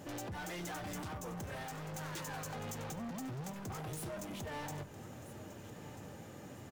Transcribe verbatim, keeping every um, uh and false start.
Nami nami hapotre Ami so mi share